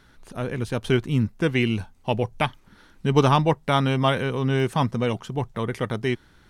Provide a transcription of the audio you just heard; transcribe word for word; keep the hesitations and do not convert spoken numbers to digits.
L O C absolut inte vill ha borta. Nu är både han borta nu, och nu är Fantenberg också borta, och det är klart att det är